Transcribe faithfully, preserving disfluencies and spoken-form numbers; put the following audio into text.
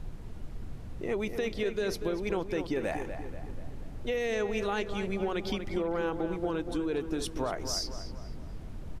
Yeah, we think you're this, but we don't think you're that. Yeah, we like you, we want to keep you around, but we want to do it at this price.